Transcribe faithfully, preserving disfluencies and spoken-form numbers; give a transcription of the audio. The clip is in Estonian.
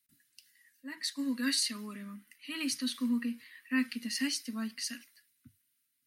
Läks kuhugi asja uurima, helistas kuhugi, rääkides hästi vaikselt.